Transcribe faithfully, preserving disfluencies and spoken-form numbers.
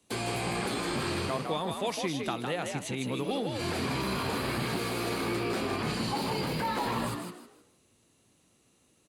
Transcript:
Gaurkoan Fosil taldea zitze egingo dugu.